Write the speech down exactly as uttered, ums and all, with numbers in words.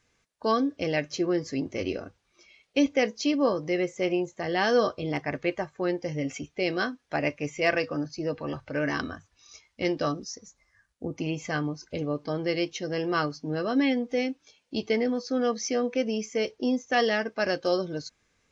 con el archivo en su interior. Este archivo debe ser instalado en la carpeta fuentes del sistema para que sea reconocido por los programas. Entonces, utilizamos el botón derecho del mouse nuevamente y tenemos una opción que dice instalar para todos los